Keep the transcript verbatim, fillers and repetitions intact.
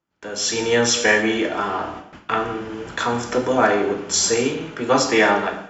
the seniors very uh uncomfortable I would say because they are like